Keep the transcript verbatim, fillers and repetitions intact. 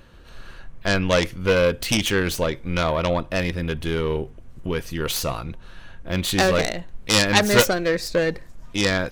And, like, the teacher's like, no, I don't want anything to do with your son. And she's okay. like... Yeah, I misunderstood. So, yeah,